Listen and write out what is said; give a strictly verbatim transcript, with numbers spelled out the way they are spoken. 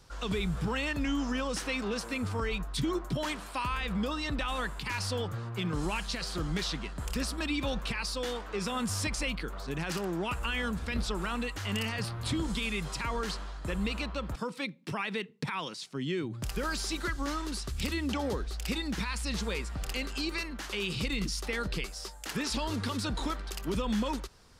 of a brand new real estate listing for a two point five million dollar castle in Rochester, Michigan. This medieval castle is on six acres. It has a wrought iron fence around it, and it has two gated towers that make it the perfect private palace for you. There are secret rooms, hidden doors, hidden passageways, and even a hidden staircase. This home comes equipped with a moat,